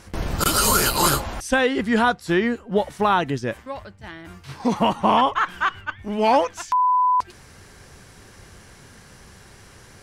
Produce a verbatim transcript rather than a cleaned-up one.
Say, if you had to, what flag is it? Rotterdam. What?